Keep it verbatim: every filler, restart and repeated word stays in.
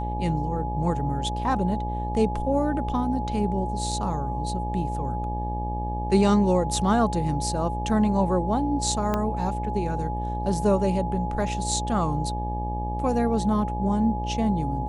In Lord Mortimer's cabinet, they poured upon the table the sorrows of Beethorpe. The young lord smiled to himself, turning over one sorrow after the other, as though they had been precious stones, for there was not one genuine